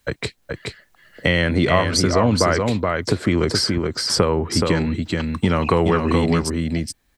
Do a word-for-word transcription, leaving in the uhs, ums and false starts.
Like, like, and he and offers he his, offers own, his bike own bike to Felix, to Felix, so he so can he can you know go wherever, you know, go he, wherever he needs.